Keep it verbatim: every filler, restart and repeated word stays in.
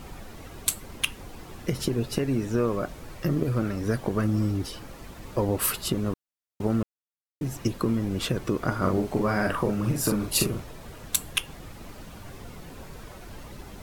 Ekiro kyali izooba, embeho neza kuba nyingi. Obufu kino bw'omwezi ikumi n'ishatu ahabwokuba hariho omwezi omu kiro.